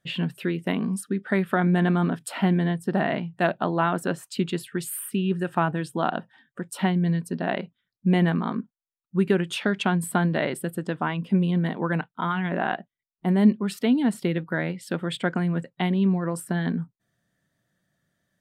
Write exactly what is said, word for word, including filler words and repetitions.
of three things. We pray for a minimum of ten minutes a day that allows us to just receive the Father's love for ten minutes a day, minimum. We go to church on Sundays. That's a divine commandment. We're going to honor that. And then we're staying in a state of grace. So if we're struggling with any mortal sin,